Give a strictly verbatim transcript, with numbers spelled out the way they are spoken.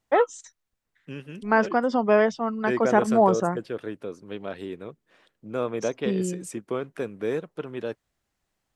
¿Ves? Ujú. Más Ay, cuando son bebés son una sí, cosa cuando son todos hermosa. cachorritos, me imagino. No, mira que sí, Sí. sí puedo entender, pero mira.